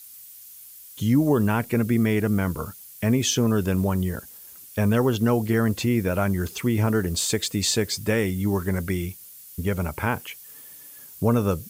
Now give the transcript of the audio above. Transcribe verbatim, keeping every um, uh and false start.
You were not going to be made a member any sooner than one year. And there was no guarantee that on your three hundred sixty-sixth day you were going to be given a patch. One of the